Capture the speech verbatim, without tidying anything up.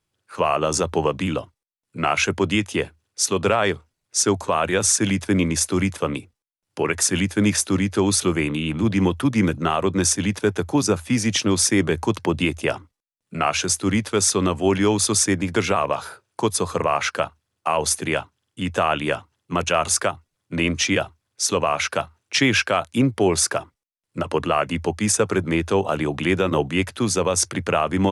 Hvala za povabilo. Naše podjetje, Slowdrive, se ukvarja s selitvenimi storitvami. Poleg selitvenih storitev v Sloveniji nudimo tudi mednarodne selitve tako za fizične osebe kot podjetja. Naše storitve so na voljo v sosednjih državah, kot so Hrvaška, Avstrija, Italija, Madžarska, Nemčija, Slovaška, Češka in Poljska. Na podlagi popisa predmetov ali ogleda na objektu za vas pripravimo